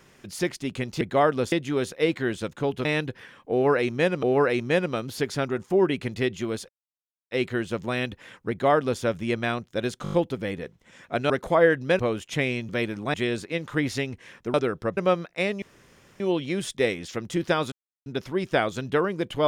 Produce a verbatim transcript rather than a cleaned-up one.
sixty contiguous acres of cultivated land or a minimum or a minimum six hundred forty contiguous acres of land, regardless of the amount that is cultivated. Another required minimum change made land is increasing the other minimum annual use days from two thousand to three thousand during the twelve